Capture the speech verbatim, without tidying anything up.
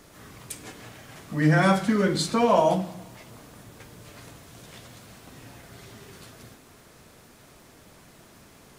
we have to install